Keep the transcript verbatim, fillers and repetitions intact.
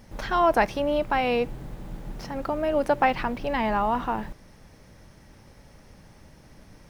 ถ้าออกจากที่นี่ไปฉันก็ไม่รู้จะไปทำที่ไหนแล้วอะค่ะ